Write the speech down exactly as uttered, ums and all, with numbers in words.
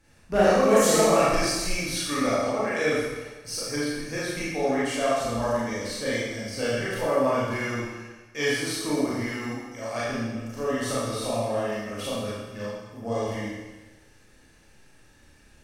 But I wonder if someone on his team screwed up. I wonder if his his people reached out to the marketing estate and said, here's what I want to do. Is this cool with you? You know, I can throw you some of the songwriting or some of the, you know, royalty